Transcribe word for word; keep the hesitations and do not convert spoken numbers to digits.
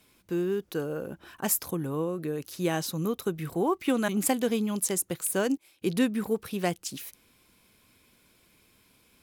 thérapeute, euh, astrologue, euh, qui a son autre bureau. Puis on a une salle de réunion de seize personnes et deux bureaux privatifs.